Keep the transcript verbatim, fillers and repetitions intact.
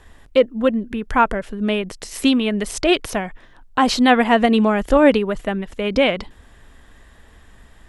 It wouldn't be proper for the maids to see me in this state, sir. I should never have any more authority with them if they did.